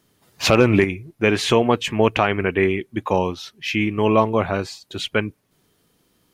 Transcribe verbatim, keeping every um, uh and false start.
Suddenly, there is so much more time in a day because she no longer has to spend